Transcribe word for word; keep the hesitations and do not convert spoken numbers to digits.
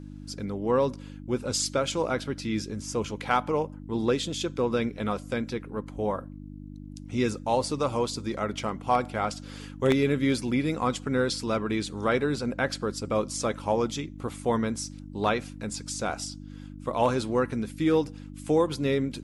in the world with a special expertise in social capital, relationship building, and authentic rapport. He is also the host of the Art of Charm podcast, where he interviews leading entrepreneurs, celebrities, writers, and experts about psychology, performance, life, and success. For all his work in the field, Forbes named